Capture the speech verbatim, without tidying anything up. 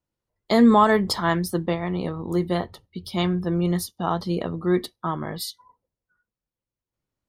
In modern times the barony of Lievet became the municipality of Groot-Ammers.